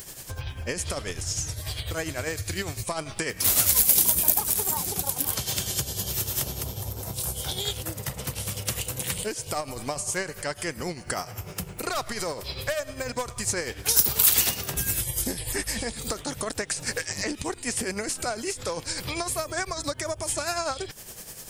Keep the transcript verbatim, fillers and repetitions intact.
Esta vez reinaré triunfante. Estamos más cerca que nunca. ¡Rápido! ¡En el vórtice! Doctor Cortex, el vórtice no está listo. No sabemos lo que va a pasar.